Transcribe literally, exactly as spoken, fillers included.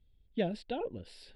Yes, doubtless.